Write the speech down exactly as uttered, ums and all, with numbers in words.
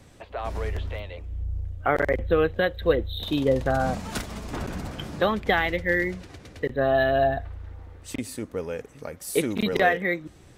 Last operator standing. Alright, so it's that Twitch. She is, uh... don't die to her, because, uh... she's super lit. Like, super lit. If you die to her...